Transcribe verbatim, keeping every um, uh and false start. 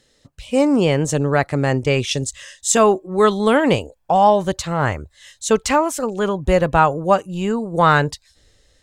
opinions and recommendations. So we're learning all the time. So tell us a little bit about what you want